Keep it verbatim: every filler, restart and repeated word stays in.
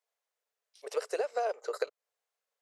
بتبقى اختلاف بقى بتبقى اختلاف